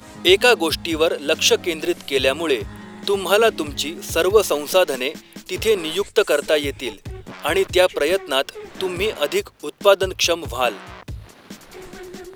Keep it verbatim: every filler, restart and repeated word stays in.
एका गोष्टीवर लक्ष केंद्रित केल्यामुळे तुम्हाला तुमची सर्व संसाधने तिथे नियुक्त करता येतील आणि त्या प्रयत्नात तुम्ही अधिक उत्पादनक्षम व्हाल.